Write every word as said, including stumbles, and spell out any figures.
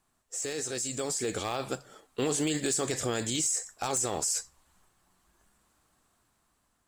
seize résidence Les Graves, onze mille deux cent quatre-vingt-dix Arzens